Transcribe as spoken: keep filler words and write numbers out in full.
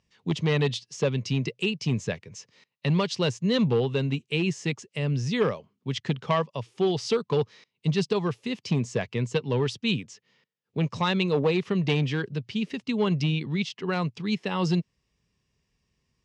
which managed seventeen to eighteen seconds, and much less nimble than the A six M zero, which could carve a full circle in just over fifteen seconds at lower speeds. When climbing away from danger, the P fifty-one D reached around three thousand